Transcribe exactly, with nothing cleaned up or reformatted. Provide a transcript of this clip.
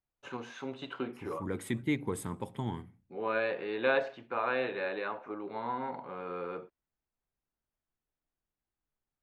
son, son petit truc, tu Faut, faut vois. l'accepter, quoi, c'est important, hein. Ouais, et là, ce qui paraît, elle est allée un peu loin. euh,